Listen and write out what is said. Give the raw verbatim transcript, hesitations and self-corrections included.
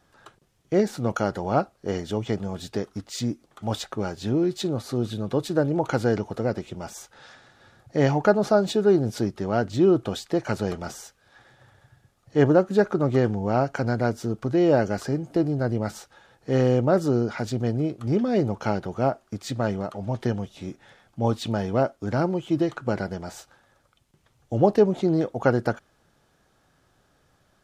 エースのカードは、えー、条件に応じていちもしくはじゅういちの数字のどちらにも数えることができます。えー、他のさん種類についてはじゅうとして数えます。えー、ブラックジャックのゲームは必ずプレイヤーが先手になります。えー、まずはじめににまいのカードがいちまいは表向き、もういちまいは裏向きで配られます。表向きに置かれた